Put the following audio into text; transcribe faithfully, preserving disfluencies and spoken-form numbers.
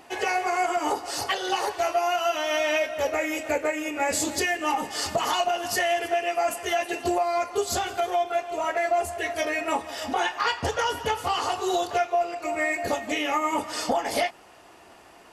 अल्लाह कदई कदई मैं सुचे ना बहावल शेर मेरे वास्ते अज दुआ तुसा करो मैं तुहाडे वास्ते करे ना मैं आठ दस दफा हबूब दे मुल्क वेख गया हुण